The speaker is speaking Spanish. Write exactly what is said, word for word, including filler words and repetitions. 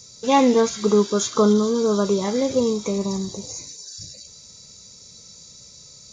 en dos grupos con número variable de integrantes.